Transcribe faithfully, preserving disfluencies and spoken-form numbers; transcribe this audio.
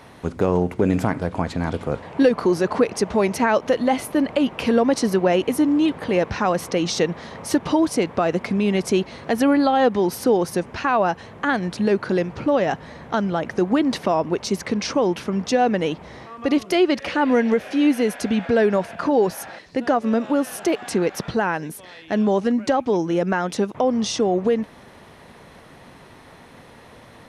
with gold when in fact they're quite inadequate. Locals are quick to point out that less than eight kilometres away is a nuclear power station supported by the community as a reliable source of power and local employer, unlike the wind farm which is controlled from Germany. But if David Cameron refuses to be blown off course, the government will stick to its plans and more than double the amount of onshore wind